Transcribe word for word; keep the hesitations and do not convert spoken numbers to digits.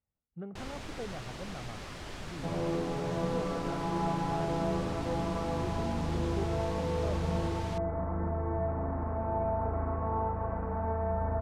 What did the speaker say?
नोंथाङा फोथायनो हागोन नामा